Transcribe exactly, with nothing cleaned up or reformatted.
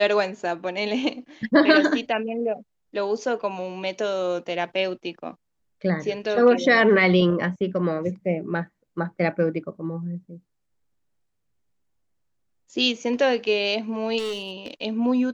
vergüenza, ponele, pero sí también lo, lo uso como un método terapéutico. Claro, yo Siento hago que journaling, así como, viste, más, más terapéutico, como vos decís. sí, siento que es muy, es muy útil